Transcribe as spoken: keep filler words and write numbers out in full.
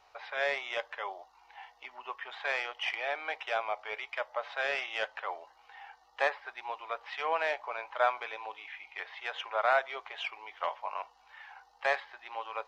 sei H U. I W sei O C M chiama per I K sei H U. Test di modulazione con entrambe le modifiche, sia sulla radio che sul microfono. Test di modulazione.